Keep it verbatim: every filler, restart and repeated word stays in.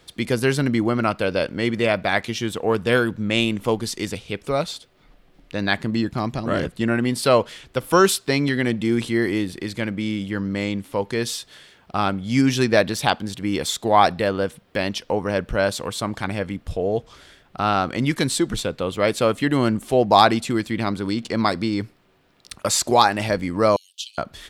It's because there's going to be women out there that maybe they have back issues or their main focus is a hip thrust. Then that can be your compound right. lift. You know what I mean? So the first thing you're going to do here is is going to be your main focus. Um, usually that just happens to be a squat, deadlift, bench, overhead press, or some kind of heavy pull. Um, and you can superset those, right? So if you're doing full body two or three times a week, it might be a squat and a heavy row.